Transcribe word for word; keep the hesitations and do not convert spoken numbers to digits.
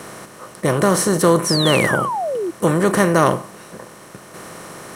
两到四周之内，我们就看到